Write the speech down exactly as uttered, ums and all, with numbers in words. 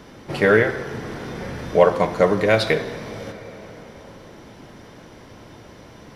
carrier, water pump cover gasket,